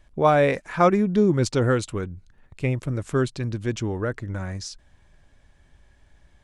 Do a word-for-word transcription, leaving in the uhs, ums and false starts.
"Why, how do you do, Mister Hurstwood?" came from the first individual recognized.